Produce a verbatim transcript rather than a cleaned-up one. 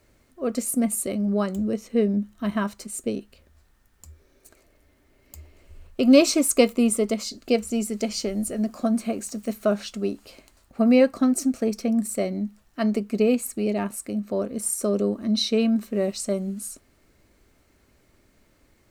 or dismissing one with whom I have to speak. Ignatius give these addition, gives these additions in the context of the first week, when we are contemplating sin, and the grace we are asking for is sorrow and shame for our sins.